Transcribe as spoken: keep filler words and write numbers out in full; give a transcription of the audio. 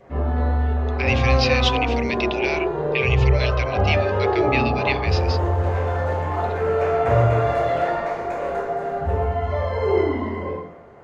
A diferencia de su uniforme titular, el uniforme alternativo ha cambiado varias veces.